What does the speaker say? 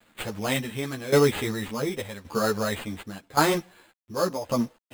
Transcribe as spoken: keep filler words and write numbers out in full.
have landed him an early series lead ahead of Grove Racing's Matt Payne. Rowbotham